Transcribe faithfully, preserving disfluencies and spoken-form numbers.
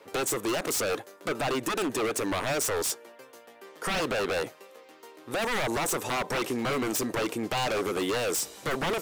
bits of the episode, but that he didn't do it in rehearsals. Crybaby. There were lots of heartbreaking moments in Breaking Bad over the years, but one of